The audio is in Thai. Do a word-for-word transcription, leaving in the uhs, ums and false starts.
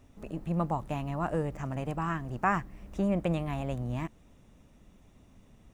พี่มาบอกแกไงว่าเออทำอะไรได้บ้างดีป่ะที่นี่มันเป็นยังไงอะไรอย่างเงี้ย